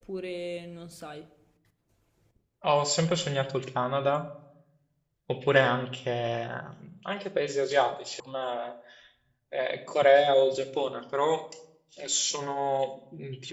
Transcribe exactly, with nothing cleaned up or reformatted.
oppure non sai? Ho sempre sognato il Canada, oppure anche, anche paesi asiatici come eh, Corea o il Giappone, però eh, sono mm, più